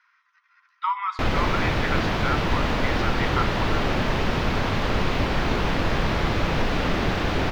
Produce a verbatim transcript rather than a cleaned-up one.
Toma su nombre de la ciudad portuguesa de Ancona.